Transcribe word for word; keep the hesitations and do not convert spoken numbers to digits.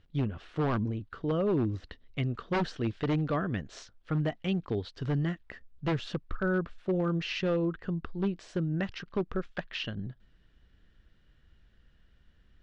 uniformly clothed in closely fitting garments from the ankles to the neck. Their superb form showed complete symmetrical perfection.